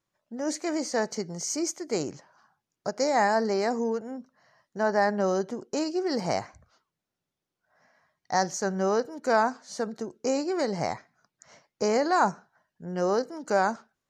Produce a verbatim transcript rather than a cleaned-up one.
Nu skal vi så til den sidste del, og det er at lære hunden, når der er noget, du ikke vil have. Altså noget, den gør, som du ikke vil have. Eller noget, den gør,